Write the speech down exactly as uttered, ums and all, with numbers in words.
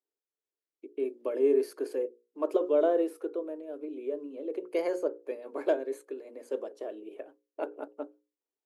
एक बड़े रिस्क से, मतलब बड़ा रिस्क तो मैंने अभी लिया नहीं है, लेकिन कह सकते हैं बड़ा रिस्क लेने से बचा लिया।